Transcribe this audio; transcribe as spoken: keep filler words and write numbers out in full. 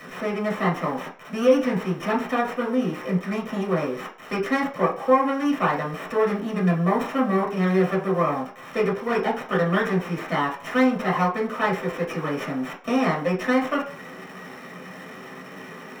Saving essentials. The agency jumpstarts relief in three key ways. They transport core relief items stored in even the most remote areas of the world. They deploy expert emergency staff trained to help in crisis situations. And they transfer